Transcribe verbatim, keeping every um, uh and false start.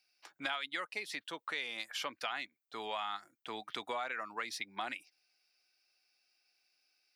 Now, in your case, it took uh, some time to uh, to to go at it on raising money.